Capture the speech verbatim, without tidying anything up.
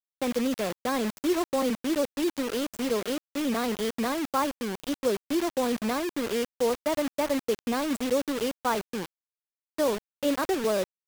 centimeter times zero point zero three two eight zero eight three nine eight nine five two equals zero point nine two eight four seven seven six nine zero two eight five two. So, in other words,